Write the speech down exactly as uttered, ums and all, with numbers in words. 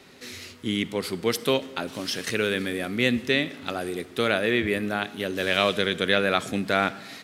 Y, por supuesto, al consejero de Medio Ambiente, a la directora de Vivienda y al delegado territorial de la Junta